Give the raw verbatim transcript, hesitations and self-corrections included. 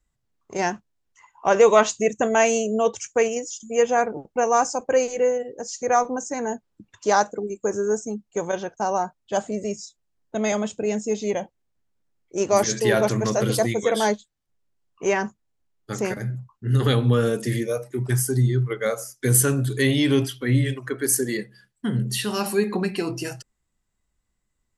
Yeah. Olha, eu gosto de ir também noutros países, de viajar para lá só para ir eh, assistir a alguma cena, tipo teatro e coisas assim, que eu veja que está lá. Já fiz isso. Também é uma experiência gira. E Ver gosto, teatro gosto bastante e noutras quero fazer línguas. mais. Yeah, Ok. sim. Não é uma atividade que eu pensaria, por acaso. Pensando em ir a outro país, nunca pensaria. Hum, deixa lá ver como é que é o teatro.